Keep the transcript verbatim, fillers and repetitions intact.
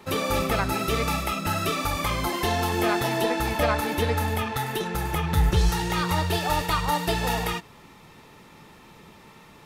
Gerak dijilik. Gerak dijilik, gerak dijilik.